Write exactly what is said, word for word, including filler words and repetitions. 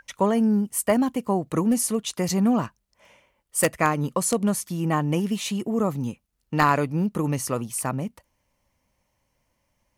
Školení s tématikou Průmyslu čtyři tečka nula. Setkání osobností na nejvyšší úrovni. Národní průmyslový summit.